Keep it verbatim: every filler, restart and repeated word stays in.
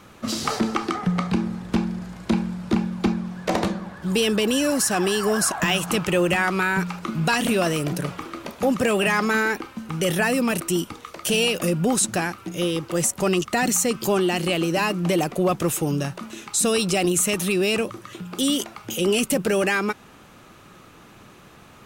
Bienvenidos amigos a este programa Barrio Adentro, un programa de Radio Martí que eh, busca eh, pues conectarse con la realidad de la Cuba profunda. Soy Yanisette Rivero y en este programa